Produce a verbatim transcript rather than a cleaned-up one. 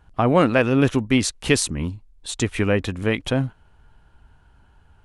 "I won't let the little beast kiss me," stipulated Victor.